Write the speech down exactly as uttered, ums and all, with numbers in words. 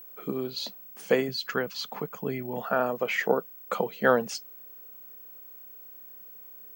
whose phase drifts quickly will have a short coherence.